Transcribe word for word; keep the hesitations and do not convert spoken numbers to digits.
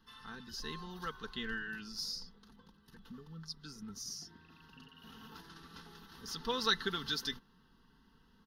I disable replicators. Like no one's business. I suppose I could have just